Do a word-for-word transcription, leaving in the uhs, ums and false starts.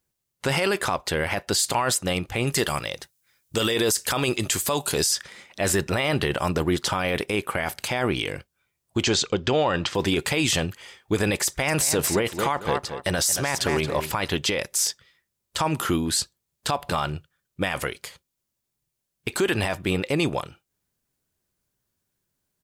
The helicopter had the star's name painted on it, the letters coming into focus as it landed on the retired aircraft carrier, which was adorned for the occasion with an expansive, expansive red, red carpet, carpet and a smattering, and a smattering of fighter jets. Tom Cruise, Top Gun, Maverick. It couldn't have been anyone.